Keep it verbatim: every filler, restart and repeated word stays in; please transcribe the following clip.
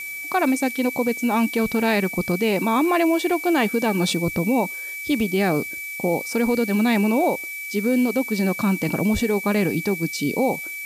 ここから目先の個別の案件を捉えることで、まあ、あんまり面白くない普段の仕事も、日々出会う、こう、それほどでもないものを自分の独自の観点から面白がれる糸口を